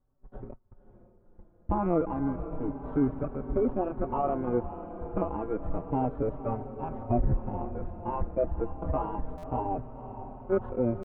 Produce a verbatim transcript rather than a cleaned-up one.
Finally, I need to choose that the two centimeter automotive so I go to the file system, I specify this asbestos class card, which is